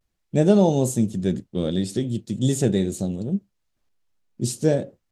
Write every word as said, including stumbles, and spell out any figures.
Neden olmasın ki dedik böyle. İşte gittik, lisedeydi sanırım. İşte